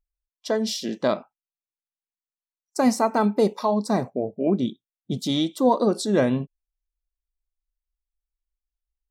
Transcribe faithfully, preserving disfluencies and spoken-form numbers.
真实的。在撒旦被抛在火湖里，以及作恶之人